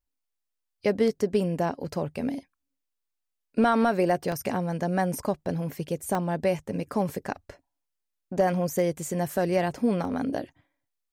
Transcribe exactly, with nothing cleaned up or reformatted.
Jag byter binda och torkar mig. Mamma vill att jag ska använda menskoppen hon fick i ett samarbete med Comfy Cup. Den hon säger till sina följare att hon använder.